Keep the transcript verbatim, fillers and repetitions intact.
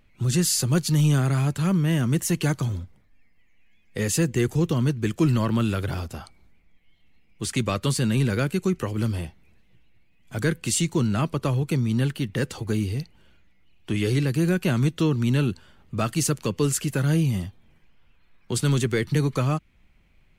मुझे समझ नहीं आ रहा था मैं अमित से क्या कहूं। ऐसे देखो तो अमित बिल्कुल नॉर्मल लग रहा था। उसकी बातों से नहीं लगा कि कोई प्रॉब्लम है। अगर किसी को ना पता हो कि मीनल की डेथ हो गई है तो यही लगेगा कि अमित और मीनल बाकी सब कपल्स की तरह ही हैं। उसने मुझे बैठने को कहा